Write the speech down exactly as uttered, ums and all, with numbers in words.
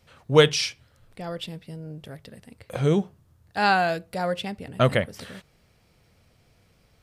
which Gower Champion directed, I think. Who? Uh, Gower Champion. I okay. Think was the